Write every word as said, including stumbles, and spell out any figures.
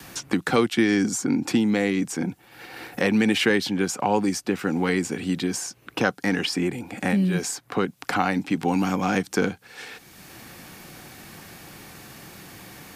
through coaches and teammates and administration, just all these different ways that he just kept interceding and mm. just put kind people in my life to